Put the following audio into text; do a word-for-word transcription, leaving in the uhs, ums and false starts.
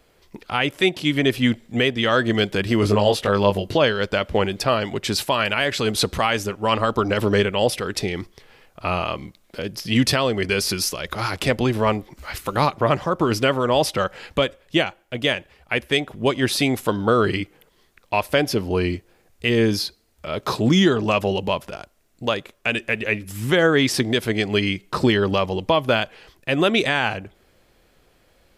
I think even if you made the argument that he was an all-star level player at that point in time, which is fine. I actually am surprised that Ron Harper never made an all-star team. Um, you telling me this is like, oh, I can't believe Ron, I forgot Ron Harper is never an all-star. But yeah, again, I think what you're seeing from Murray offensively is a clear level above that, like a, a, a very significantly clear level above that. And let me add,